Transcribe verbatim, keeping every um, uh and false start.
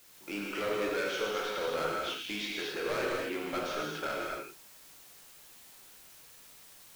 Inclou diversos restaurants, pistes de ball i un bar central.